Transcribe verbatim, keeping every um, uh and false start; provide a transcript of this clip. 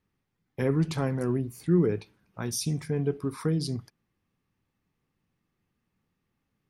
Every time I read through it, I seem to end up rephrasing things.